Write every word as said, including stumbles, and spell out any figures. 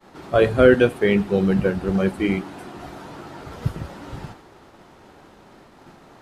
I heard a faint movement under my feet.